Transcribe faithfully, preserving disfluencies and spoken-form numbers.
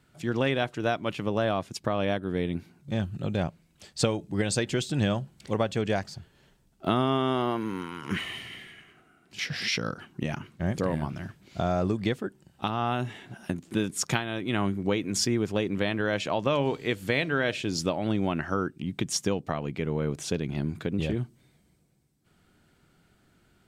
If you're late after that much of a layoff, it's probably aggravating. Yeah, no doubt. So we're going to say Tristan Hill. What about Joe Jackson? Um, sure, sure. Yeah, right. Throw yeah. him on there. Uh, Luke Gifford? Uh, it's kind of, you know, wait and see with Leighton Vander Esch. Although, if Vander Esch is the only one hurt, you could still probably get away with sitting him, couldn't yeah. you?